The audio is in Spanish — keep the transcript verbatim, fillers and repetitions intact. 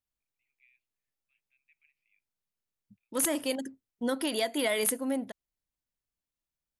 Vos sabés que no, no quería tirar ese comentario.